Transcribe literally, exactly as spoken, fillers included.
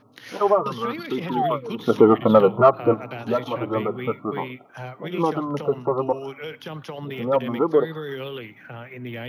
Ja uważam, że tego jeszcze nawet nad tym, jak ma wyglądać przyszły rok. Nie ma tym myśleć, że miałbym wybór.